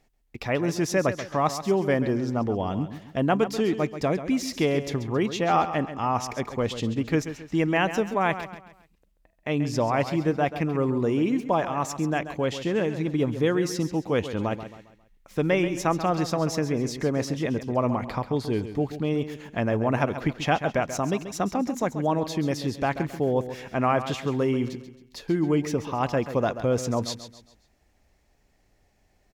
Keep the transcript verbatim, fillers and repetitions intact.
Caitlin's just said, like, trust your vendors is number one. And number two, like, don't be scared to reach out and ask a question, because the amount of, like, anxiety that that can relieve by asking that question, and it can be a very simple question. Like, for me, sometimes if someone sends me an Instagram message and it's one of my couples who've booked me and they want to have a quick chat about something, sometimes it's like one or two messages back and forth, and I've just relieved two weeks of heartache for that person. Of